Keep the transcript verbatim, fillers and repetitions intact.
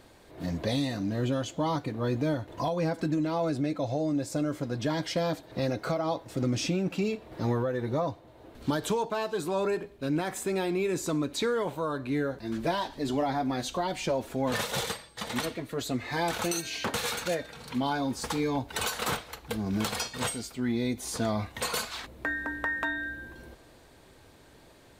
And bam, there's our sprocket right there. All we have to do now is make a hole in the center for the jack shaft and a cutout for the machine key, and we're ready to go. My toolpath is loaded. The next thing I need is some material for our gear, and that is what I have my scrap shelf for. I'm looking for some half inch thick mild steel. Oh, man, this is three eighths, so